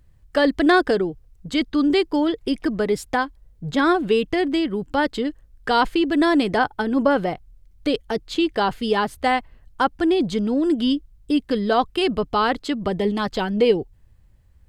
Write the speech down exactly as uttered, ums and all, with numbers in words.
कल्पना करो जे तुं'दे कोल इक बरिस्ता जां वेटर दे रूपा च काफी बनाने दा अनुभव ऐ ते अच्छी काफी आस्तै अपने जुनून गी इक लौह्के बपार च बदलना चांह्दे ओ।